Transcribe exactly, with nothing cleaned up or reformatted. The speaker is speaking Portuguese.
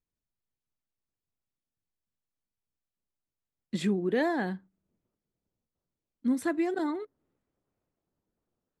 Jura? Não sabia, não.